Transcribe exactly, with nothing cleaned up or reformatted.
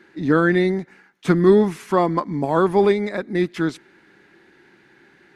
yearning to move from marveling at nature's